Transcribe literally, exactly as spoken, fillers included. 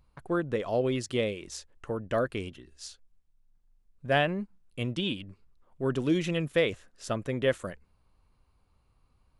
Backward they always gaze, toward dark ages. Then, indeed, were delusion and faith something different.